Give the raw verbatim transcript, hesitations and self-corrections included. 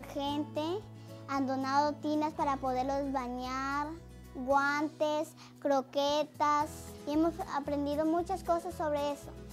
Gente han donado tinas para poderlos bañar, guantes, croquetas y hemos aprendido muchas cosas sobre eso.